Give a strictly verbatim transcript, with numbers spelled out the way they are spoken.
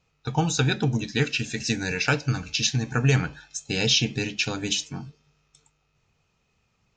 Такому Совету будет легче эффективно решать многочисленные проблемы, стоящие перед человечеством.